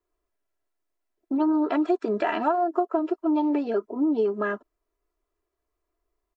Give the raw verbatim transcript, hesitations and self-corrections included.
Nhưng em thấy tình trạng đó có con trước hôn nhân bây giờ cũng nhiều mà.